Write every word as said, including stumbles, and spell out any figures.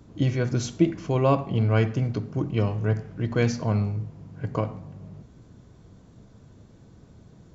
if you have to speak follow up in writing to put your re- request on record